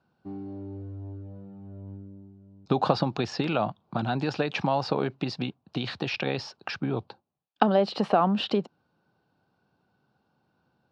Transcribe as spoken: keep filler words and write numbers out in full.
Lukas und Priscilla, wann habt ihr das letzte Mal so etwas wie Dichtestress gespürt? Am letzten Samstag.